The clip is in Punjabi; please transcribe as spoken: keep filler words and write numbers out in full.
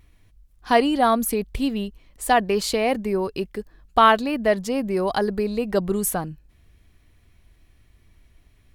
ਹਰੀ ਰਾਮ ਸੇਠੀ ਵੀ ਸਾਡੇ ਸ਼ਹਿਰ ਦਿਓ ਇਕ ਪਾਰਲੇ ਦਰਜੇ ਦਿਓ ਅਲਬੇਲੇ ਗੱਭਰੂ ਸਨ.